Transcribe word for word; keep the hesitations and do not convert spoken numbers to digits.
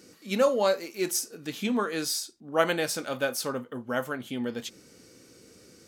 You know what? It's the humor is reminiscent of that sort of irreverent humor that you